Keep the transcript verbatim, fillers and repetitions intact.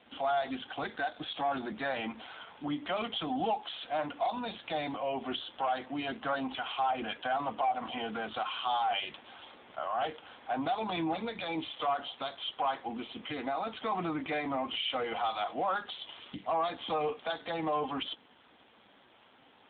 flag is clicked at the start of the game. We go to looks, and on this game over sprite, we are going to hide it. Down the bottom here, there's a hide. All right? And that'll mean when the game starts, that sprite will disappear. Now, let's go over to the game, and I'll just show you how that works. All right, so that game over